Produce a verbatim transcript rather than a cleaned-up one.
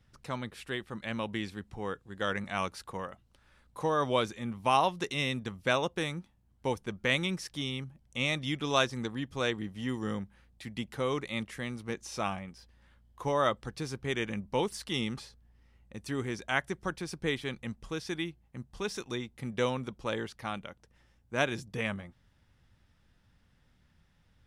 Coming straight from M L B's report regarding Alex Cora. Cora was involved in developing both the banging scheme and utilizing the replay review room to decode and transmit signs. Cora participated in both schemes, and through his active participation, implicitly, implicitly condoned the player's conduct. That is damning.